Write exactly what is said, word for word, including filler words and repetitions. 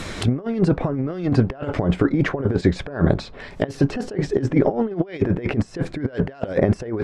millions upon millions of data points for each one of his experiments, and statistics is the only way that they can sift through that data and say with